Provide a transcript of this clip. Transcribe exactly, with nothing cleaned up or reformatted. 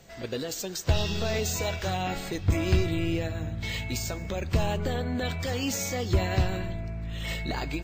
Madalas ang standby sa cafeteria, isang barkada na kay saya, laging